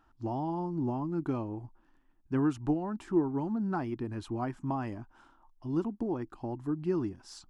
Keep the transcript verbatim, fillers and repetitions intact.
Long, long ago, there was born to a Roman knight and his wife Maia a little boy called Virgilius.